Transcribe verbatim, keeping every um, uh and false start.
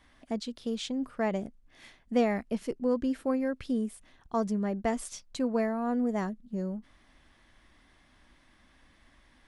education credit. There, if it will be for your peace, I'll do my best to wear on without you.